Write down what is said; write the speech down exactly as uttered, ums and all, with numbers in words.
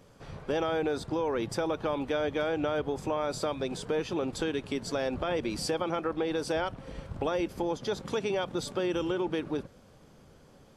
Then Owner's Glory, Telecom Go-Go, Noble Flyer Something Special and two to Kidsland Baby. seven hundred metres out, Blade Force just clicking up the speed a little bit with